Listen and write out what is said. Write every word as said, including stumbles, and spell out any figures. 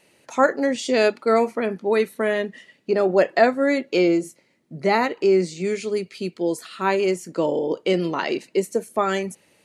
partnership, girlfriend, boyfriend, you know, whatever it is, that is usually people's highest goal in life, is to find